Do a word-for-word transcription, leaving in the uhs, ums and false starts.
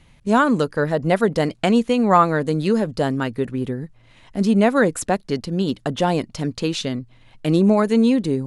The onlooker had never done anything wronger than you have done, my good reader, and he never expected to meet a giant temptation any more than you do.